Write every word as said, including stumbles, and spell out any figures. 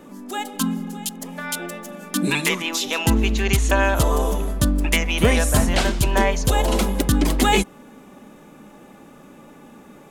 Baby, we can move it to the sun. Oh. Baby, your body looking nice. Oh.